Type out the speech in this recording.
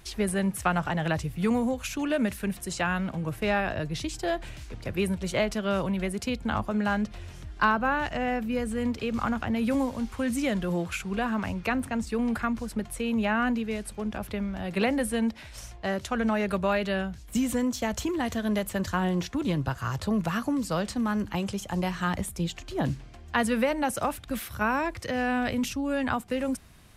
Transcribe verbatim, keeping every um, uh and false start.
Wir sind zwar noch eine relativ junge Hochschule mit fünfzig Jahren ungefähr äh, Geschichte. Es gibt ja wesentlich ältere Universitäten auch im Land. Aber äh, wir sind eben auch noch eine junge und pulsierende Hochschule, haben einen ganz, ganz jungen Campus mit zehn Jahren, die wir jetzt rund auf dem äh, Gelände sind. Äh, tolle neue Gebäude. Sie sind ja Teamleiterin der zentralen Studienberatung. Warum sollte man eigentlich an der H S D studieren? Also wir werden das oft gefragt äh, in Schulen, auf Bildungs